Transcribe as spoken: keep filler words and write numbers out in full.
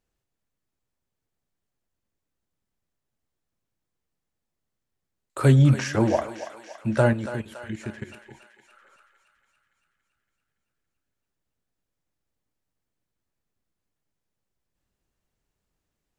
可以一直玩，但是你可以随时退出。